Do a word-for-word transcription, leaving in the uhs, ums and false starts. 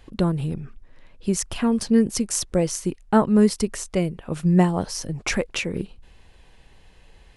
on him. His countenance expressed the utmost extent of malice and treachery.